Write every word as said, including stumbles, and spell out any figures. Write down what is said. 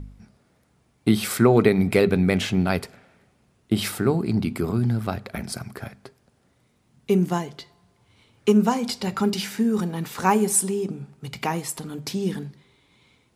Ich floh den gelben Menschenneid. Ich floh in die grüne Waldeinsamkeit. Im Wald. Im Wald, da konnt ich führen ein freies Leben mit Geistern und Tieren.